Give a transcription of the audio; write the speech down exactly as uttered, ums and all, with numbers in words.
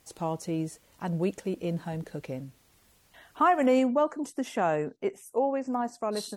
parties and weekly in-home cooking. Hi Renee, welcome to the show. It's always nice for our listeners